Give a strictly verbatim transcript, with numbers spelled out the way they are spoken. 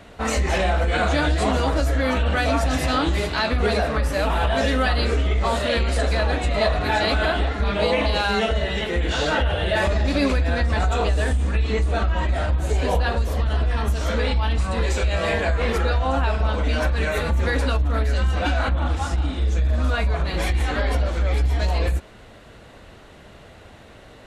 John, you know, has been writing some songs. I've been writing for myself. We've been writing all three of us together, together with Jacob. We've been, uh, we've been working very much together. Because that was one of the concepts we really wanted to do it together. Because we all have one piece, but it's, it's a very slow process. Oh my goodness, it's a very slow process. But it's